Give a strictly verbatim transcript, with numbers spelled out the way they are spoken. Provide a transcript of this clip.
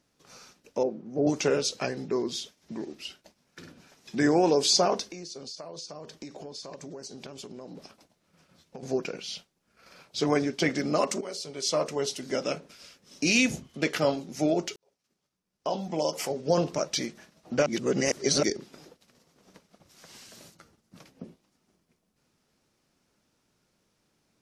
of voters are in those groups. The whole of Southeast and South-South equals Southwest in terms of number of voters. So when you take the Northwest and the Southwest together, if they can vote en bloc for one party, that is a game.